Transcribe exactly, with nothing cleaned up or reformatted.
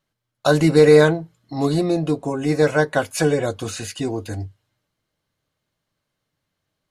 Aldi berean, mugimenduko liderrak kartzelaratu zizkiguten.